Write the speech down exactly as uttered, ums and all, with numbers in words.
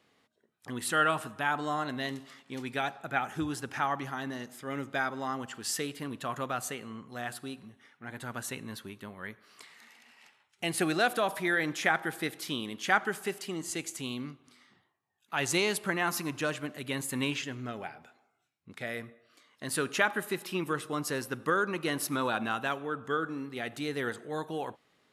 And we started off with Babylon, and then you know we got about who was the power behind the throne of Babylon, which was Satan. We talked all about Satan last week. We're not going to talk about Satan this week, don't worry. And so we left off here in chapter fifteen. In chapter fifteen and sixteen, Isaiah is pronouncing a judgment against the nation of Moab. Okay? And so chapter fifteen, verse one says, the burden against Moab. Now that word burden, the idea there is oracle or